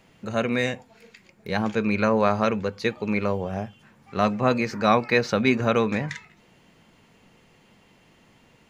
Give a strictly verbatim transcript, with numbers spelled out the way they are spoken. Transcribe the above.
घर में यहाँ पे मिला हुआ है, हर बच्चे को मिला हुआ है। लगभग इस गांव के सभी घरों में